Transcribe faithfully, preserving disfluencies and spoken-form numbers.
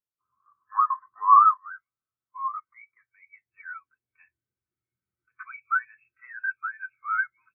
On a peak at Vegas zero to ten. Between minus ten and minus five, most